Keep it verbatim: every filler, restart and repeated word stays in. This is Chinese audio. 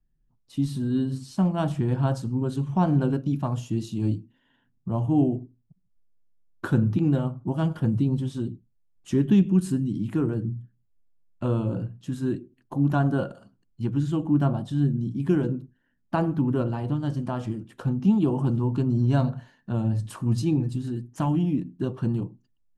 其实上大学它只不过是换了个地方学习而已。然后肯定呢，我敢肯定就是绝对不止你一个人，呃，就是孤单的，也不是说孤单吧，就是你一个人单独的来到那间大学，肯定有很多跟你一样，呃，处境就是遭遇的朋友。